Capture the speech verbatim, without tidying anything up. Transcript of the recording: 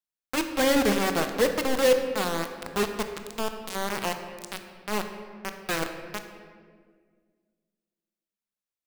We plan to have a freaking great time. We can keep on at